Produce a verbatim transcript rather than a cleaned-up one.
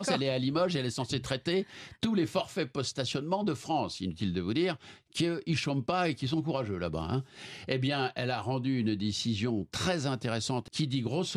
Elle est à Limoges, elle est censée traiter tous les forfaits post-stationnement de France. Inutile de vous dire qu'ils ne chôment pas et qu'ils sont courageux là-bas. Hein. Eh bien, elle a rendu une décision très intéressante qui dit grosso